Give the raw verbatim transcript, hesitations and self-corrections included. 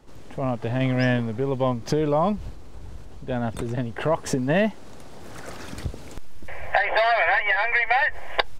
Try not to hang around in the billabong too long. Don't know if there's any crocs in there. Hey Simon, aren't you hungry, mate?